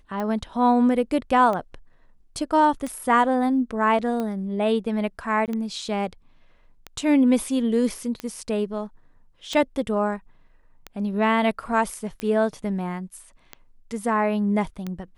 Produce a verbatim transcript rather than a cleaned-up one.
I went home at a good gallop, took off the saddle and bridle and laid them in a cart in the shed, turned Missy loose into the stable, shut the door, and ran across the field to the manse, desiring nothing but